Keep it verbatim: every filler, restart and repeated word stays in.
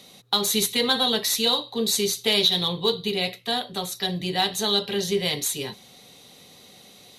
El sistema d'elecció consisteix en el vot directe dels candidats a la presidència.